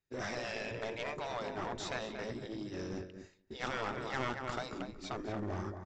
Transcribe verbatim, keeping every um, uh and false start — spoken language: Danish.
Man indgår en aftale i Iran-Irak-krig, som er